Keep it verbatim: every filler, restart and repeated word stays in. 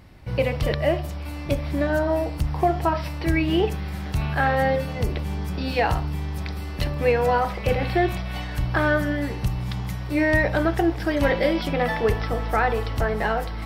Edited it. It's now quarter past three, and yeah, took me a while to edit it. Um, you're, I'm not going to tell you what it is, you're going to have to wait till Friday to find out.